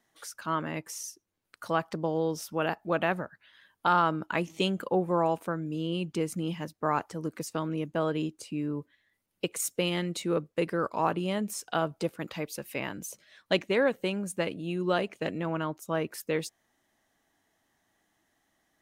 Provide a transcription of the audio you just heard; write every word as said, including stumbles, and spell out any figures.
comics, collectibles, what, whatever. Um, I think overall for me, Disney has brought to Lucasfilm the ability to expand to a bigger audience of different types of fans. Like there are things that you like that no one else likes. There's